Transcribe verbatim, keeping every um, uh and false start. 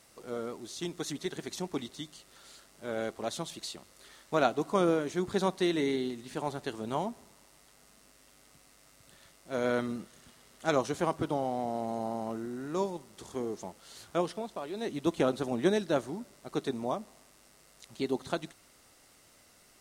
euh, aussi une possibilité de réflexion politique euh, pour la science-fiction. Voilà, donc euh, je vais vous présenter les différents intervenants. Euh, alors, je vais faire un peu dans l'ordre... Enfin, alors, je commence par Lionel. Donc, nous avons Lionel Davout, à côté de moi, qui est donc traducteur